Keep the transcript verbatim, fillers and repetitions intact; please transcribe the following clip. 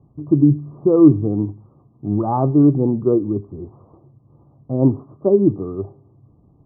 to be chosen rather than great riches, and favor